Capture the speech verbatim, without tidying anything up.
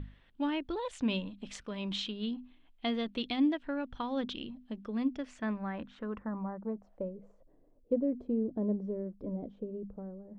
"Why, bless me!" exclaimed she, as at the end of her apology a glint of sunlight showed her Margaret's face, hitherto unobserved in that shady parlor.